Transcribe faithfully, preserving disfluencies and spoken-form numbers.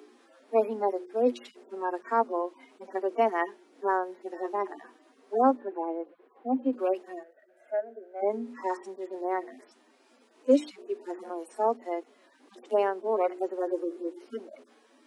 creating a bridge from Maracaibo and Cartagena down to the Havana. Rail provided twenty great guns and seventy men, passengers, and mariners. Fish should be presently salted to stay on board as the weather would be extended.